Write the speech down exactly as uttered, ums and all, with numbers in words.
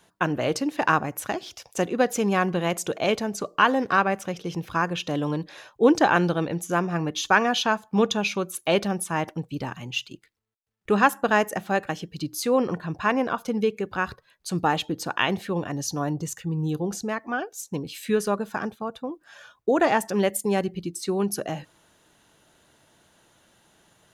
Anwältin für Arbeitsrecht. Seit über zehn Jahren berätst du Eltern zu allen arbeitsrechtlichen Fragestellungen, unter anderem im Zusammenhang mit Schwangerschaft, Mutterschutz, Elternzeit und Wiedereinstieg. Du hast bereits erfolgreiche Petitionen und Kampagnen auf den Weg gebracht, zum Beispiel zur Einführung eines neuen Diskriminierungsmerkmals, nämlich Fürsorgeverantwortung, oder erst im letzten Jahr die Petition zur Erhöhung